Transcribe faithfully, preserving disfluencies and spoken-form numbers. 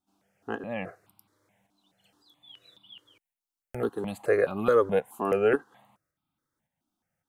Right there. And we can just take it a little bit further.